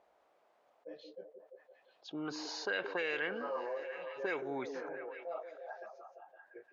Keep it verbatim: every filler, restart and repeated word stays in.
Ttemsafarren tagut.